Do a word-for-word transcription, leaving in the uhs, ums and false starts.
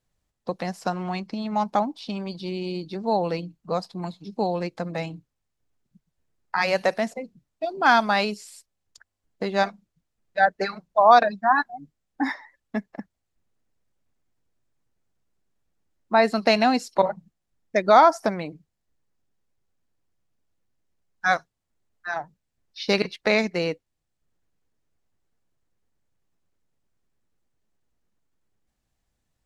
Tô pensando muito em montar um time de, de vôlei. Gosto muito de vôlei também. Aí até pensei em chamar, mas você já, já deu um fora já? Mas não tem nenhum esporte. Você gosta, amigo? Ah, não. Chega de perder.